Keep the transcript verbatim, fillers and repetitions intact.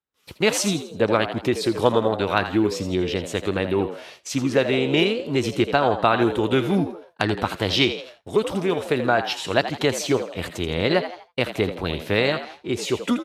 Merci d'avoir écouté ce grand moment de radio signé Eugène Sacomano. Si vous avez aimé, n'hésitez pas à en parler autour de vous, à le partager. Retrouvez On fait le match sur l'application R T L, R T L point F R et sur toutes